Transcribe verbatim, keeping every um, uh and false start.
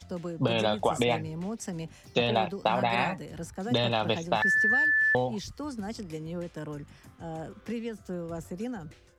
Đây là quả đen, đây là táo đá, đây là vesta. Приветствую вас, Ирина.